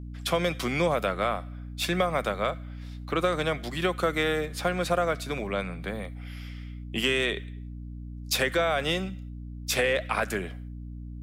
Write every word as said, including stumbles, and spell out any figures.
처음엔 분노하다가 실망하다가 그러다가 그냥 무기력하게 삶을 살아갈지도 몰랐는데 이게 제가 아닌 제 아들,